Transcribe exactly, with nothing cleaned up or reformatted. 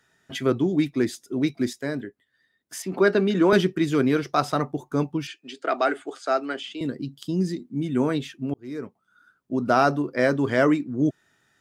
do Weekly, Weekly Standard, cinquenta milhões de prisioneiros passaram por campos de trabalho forçado na China e quinze milhões morreram. O dado é do Harry Wu.